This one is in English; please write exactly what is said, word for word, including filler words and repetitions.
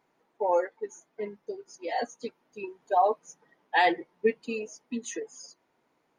for his enthusiastic teen talks and witty speeches.